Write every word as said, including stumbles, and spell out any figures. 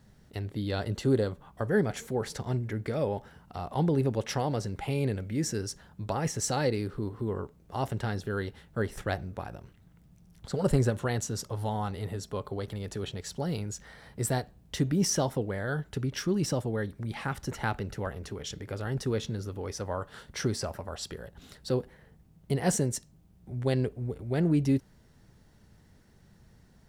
and the uh, intuitive are very much forced to undergo uh, unbelievable traumas and pain and abuses by society who, who are oftentimes very, very threatened by them. So one of the things that Francis Vaughan in his book, Awakening Intuition, explains is that to be self-aware, to be truly self-aware, we have to tap into our intuition, because our intuition is the voice of our true self, of our spirit. So in essence, when when we do